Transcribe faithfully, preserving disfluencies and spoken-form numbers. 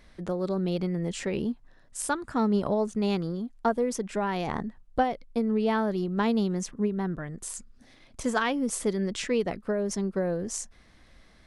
the little maiden in the tree. Some call me Old Nanny, others a dryad, but in reality my name is Remembrance. 'Tis I who sit in the tree that grows and grows.